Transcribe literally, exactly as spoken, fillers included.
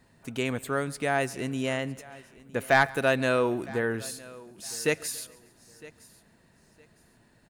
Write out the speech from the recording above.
the Game of Thrones guys in the end. The fact that I know there's six